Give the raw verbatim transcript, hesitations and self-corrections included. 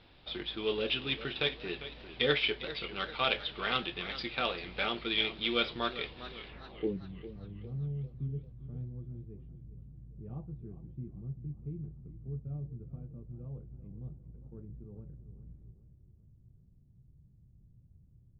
Who allegedly protected air shipments of narcotics grounded in Mexicali and bound for the U S market. The officers received monthly payments of four thousand to five thousand dollars a month, according to the letter.